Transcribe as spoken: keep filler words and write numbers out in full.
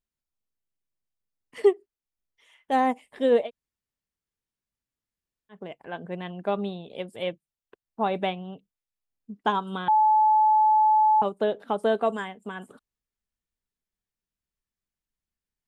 ใช่ คือไอ้ มากเลยอะ หลังจากนั้นก็มี เอฟ เอฟ พอยต์แบงก์ ตาม มา เคาน์เตอร์ เคาน์เตอร์ก็มา มา